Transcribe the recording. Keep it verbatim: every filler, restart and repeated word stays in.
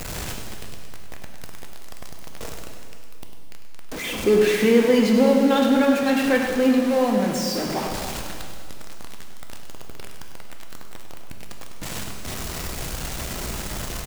Eu prefiro Lisboa porque nós moramos mais perto de Lisboa, mas opa.